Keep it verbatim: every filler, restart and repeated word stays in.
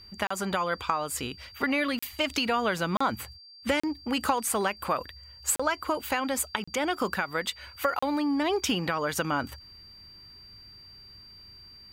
one thousand dollars policy for nearly fifty dollars a month. Then we called SelectQuote. SelectQuote found us identical coverage for only nineteen dollars a month.